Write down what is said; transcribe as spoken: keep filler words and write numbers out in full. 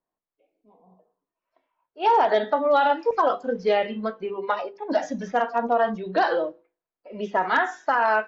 Mm-mm. Iyalah, dan pengeluaran tuh kalau kerja remote di rumah itu nggak sebesar kantoran juga loh. Kayak bisa masak,